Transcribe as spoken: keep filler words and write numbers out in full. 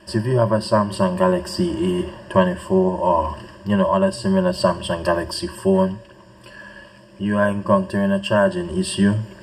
So if you have a Samsung Galaxy A twenty-four or you know other similar Samsung Galaxy phone, you are encountering a charging issue,